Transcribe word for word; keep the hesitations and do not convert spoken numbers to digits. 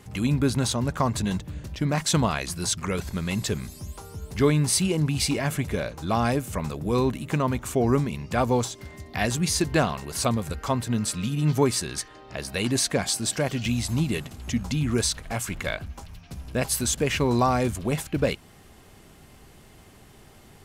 doing business on the continent to maximize this growth momentum. Join C N B C Africa live from the World Economic Forum in Davos as we sit down with some of the continent's leading voices as they discuss the strategies needed to de-risk Africa. That's the special live W E F debate.